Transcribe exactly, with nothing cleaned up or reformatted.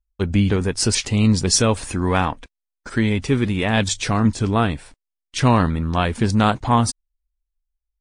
Libido that sustains the self throughout. Creativity adds charm to life. Charm in life is not possible